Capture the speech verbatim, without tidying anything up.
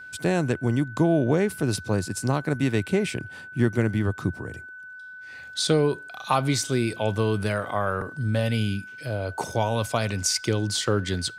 Understand that when you go away for this place, it's not going to be a vacation. You're going to be recuperating. So obviously, although there are many uh, qualified and skilled surgeons